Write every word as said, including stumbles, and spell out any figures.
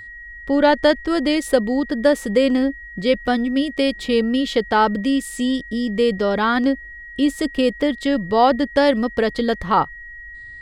पुरातत्व दे सबूत दसदे न जे पंजमीं ते छेमीं शताब्दी सी ई दे दौरान इस खेतर च बौद्ध धर्म प्रचलत हा।